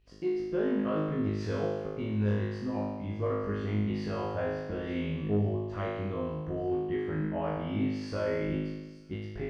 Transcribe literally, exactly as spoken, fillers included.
It's being open yourself in that it's not, you've got to present yourself as being or taking on board different ideas. So it's, it's